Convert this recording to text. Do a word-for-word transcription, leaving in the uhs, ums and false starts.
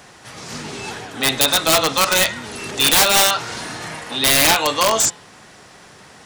Mientras tanto, Gato Torre tirada. Le hago dos.